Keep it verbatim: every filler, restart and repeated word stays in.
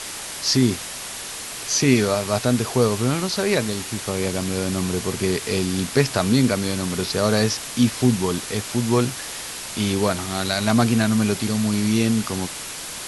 Sí, sí, ba- bastante juego, pero no sabía que el FIFA había cambiado de nombre, porque el PES también cambió de nombre, o sea, ahora es eFootball, es fútbol, y bueno, a la, la máquina no me lo tiró muy bien, como